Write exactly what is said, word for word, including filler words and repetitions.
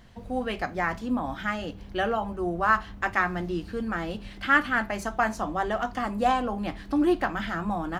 คู่ไปกับยาที่หมอให้แล้วลองดูว่าอาการมันดีขึ้นไหมถ้าทานไปสักวันสองวันแล้วอาการแย่ลงเนี่ยต้องรีบกลับมาหาหมอนะ